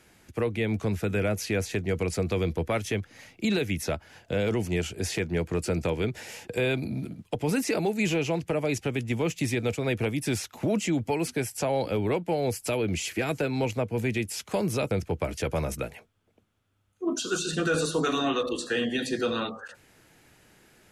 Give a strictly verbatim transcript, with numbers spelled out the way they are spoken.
progiem Konfederacja z siedmioprocentowym poparciem i Lewica e, również z siedmioprocentowym. E, opozycja mówi, że rząd Prawa i Sprawiedliwości Zjednoczonej Prawicy skłócił Polskę z całą Europą, z całym światem, można powiedzieć. Skąd zatem poparcia, pana zdaniem? No, przede wszystkim to jest zasługa Donalda Tuska. Im więcej Donald